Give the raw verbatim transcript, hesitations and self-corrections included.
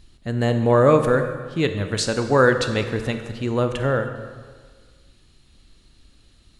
And then, moreover, he had never said a word to make her think that he loved her.